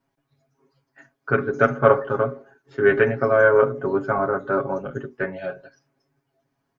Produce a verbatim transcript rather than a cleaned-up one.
Кыргыттар хорохторо, Света Николаева тугу саҥарарда ону үтүктэн иһэллэр